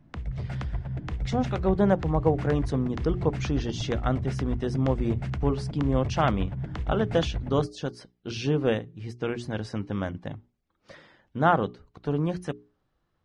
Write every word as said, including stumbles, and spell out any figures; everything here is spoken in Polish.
Książka Gaudena pomaga Ukraińcom nie tylko przyjrzeć się antysemityzmowi polskimi oczami, ale też dostrzec żywe i historyczne resentymenty. Naród, który nie chce